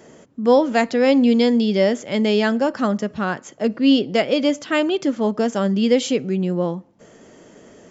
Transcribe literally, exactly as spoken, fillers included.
both veteran union leaders and their younger counterparts agreed that it is timely to focus on leadership renewal